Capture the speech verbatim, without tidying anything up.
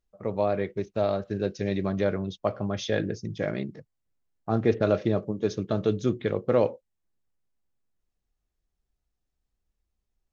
provare questa sensazione di mangiare uno spaccamascelle, sinceramente. Anche se alla fine appunto è soltanto zucchero, però